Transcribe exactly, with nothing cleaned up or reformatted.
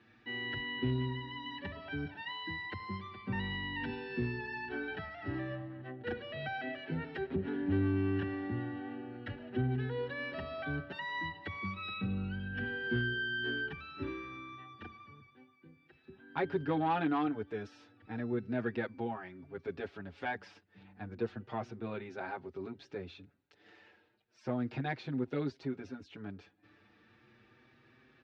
I could go on and on with this, and it would never get boring with the different effects and the different possibilities I have with the loop station. So in connection with those two, this instrument